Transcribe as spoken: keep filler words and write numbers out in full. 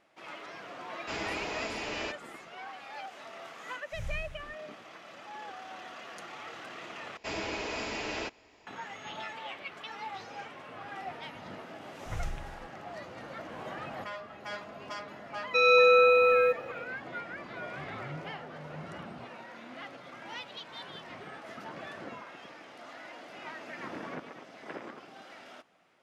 Have a good day, guys.